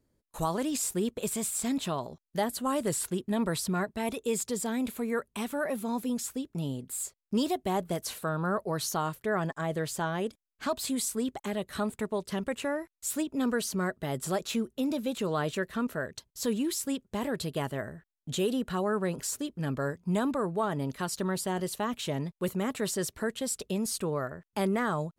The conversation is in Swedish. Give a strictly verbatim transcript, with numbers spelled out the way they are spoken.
Quality sleep is essential. That's why the Sleep Number Smart Bed is designed for your ever-evolving sleep needs. Need a bed that's firmer or softer on either side? Helps you sleep at a comfortable temperature? Sleep Number Smart Beds let you individualize your comfort, so you sleep better together. J D Power ranks Sleep Number number one in customer satisfaction with mattresses purchased in-store. And now,